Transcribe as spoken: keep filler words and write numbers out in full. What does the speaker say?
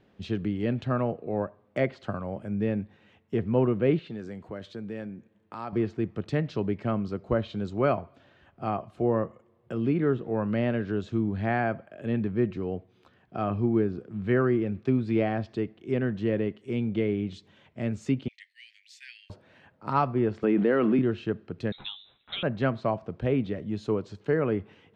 It should be internal or external. And then if motivation is in question, then obviously potential becomes a question as well. Uh, for leaders or managers who have an individual uh, who is very enthusiastic, energetic, engaged, and seeking to grow themselves, obviously their leadership potential kind of jumps off the page at you. So it's fairly